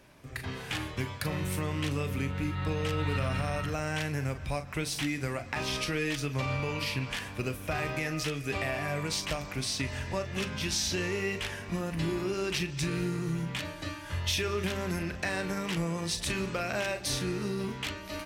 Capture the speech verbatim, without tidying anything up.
They come from lovely people with a hard line and hypocrisy. There are ashtrays of emotion for the fag ends of the aristocracy. What would you say? What would you do? Children and animals two by two.